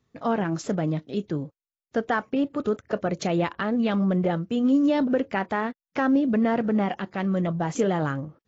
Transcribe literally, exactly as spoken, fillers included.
orang sebanyak itu. Tetapi putut kepercayaan yang mendampinginya berkata, kami benar-benar akan menebasi lelang.